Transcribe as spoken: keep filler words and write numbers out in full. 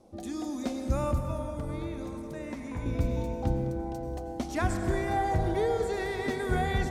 Doing a for real thing. Just create.